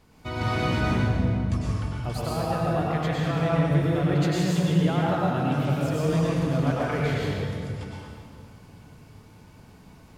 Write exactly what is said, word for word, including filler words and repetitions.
L'Australia deve anche cercare di avere una recessione immediata, ma l'inflazione continuerà a crescere.